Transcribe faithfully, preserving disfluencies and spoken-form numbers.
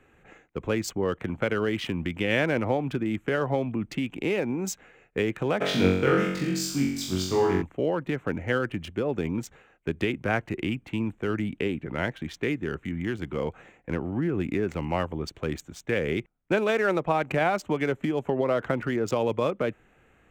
The place where Confederation began and home to the Fairholme Boutique Inns, a collection of thirty-two suites restored in four different heritage buildings that date back to eighteen thirty-eight. And I actually stayed there a few years ago, and it really is a marvelous place to stay. Then later in the podcast, we'll get a feel for what our country is all about by